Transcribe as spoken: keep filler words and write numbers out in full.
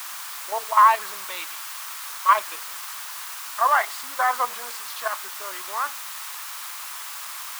more wives and babies. My goodness. All right, see you guys on Genesis chapter thirty-one.